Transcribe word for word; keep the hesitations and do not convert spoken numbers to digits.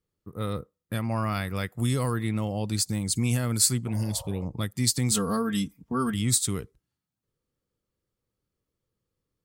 uh, M R I. Like, we already know all these things. Me having to sleep in the hospital. Like, these things are already, we're already used to it.